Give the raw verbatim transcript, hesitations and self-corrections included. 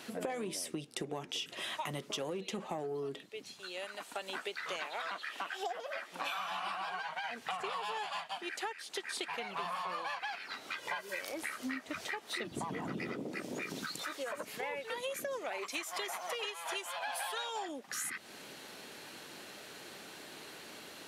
Very sweet to watch and a joy to hold. A bit here and a funny bit there. And Steve, you touched a chicken before. Yes, to touch him. Very no, he's all right. He's just he's he's soaks.